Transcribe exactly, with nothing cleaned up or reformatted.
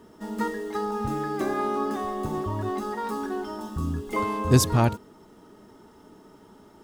This podcast